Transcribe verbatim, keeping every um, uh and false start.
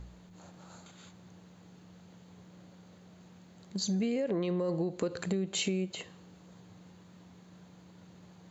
сбер не могу подключить